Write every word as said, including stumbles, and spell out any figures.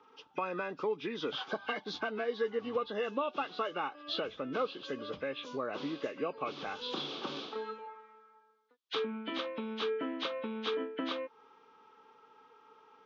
by a man called Jesus. It's amazing. If you want to hear more facts like that, search for No Such Thing as a Fish wherever you get your podcasts.